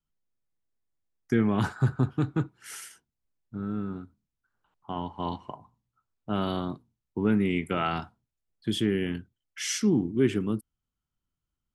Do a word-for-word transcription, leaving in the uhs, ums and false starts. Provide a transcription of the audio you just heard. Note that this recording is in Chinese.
对吗？嗯，好，好，好。呃，我问你一个啊，就是树为什么？